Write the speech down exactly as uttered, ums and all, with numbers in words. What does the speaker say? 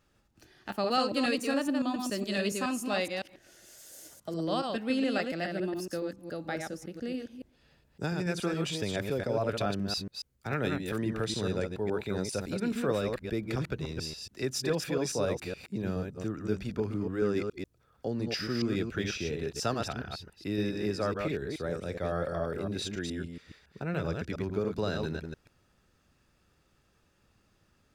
I thought, well, you know, it's eleven months, and, you know, it sounds like a lot, but really, like, eleven months go go by so quickly. I mean, that's really interesting. I feel like a lot of times, I don't know, for me personally, like, we're working on stuff, even for, like, big companies, it still feels like, you know, the, the people who really only truly appreciate it sometimes is, is our peers, right? Like, our, our industry, I don't know, like the people who go to Blend and